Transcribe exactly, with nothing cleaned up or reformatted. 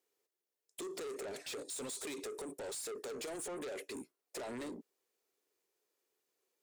Tutte le tracce sono scritte e composte da John Fogerty, tranne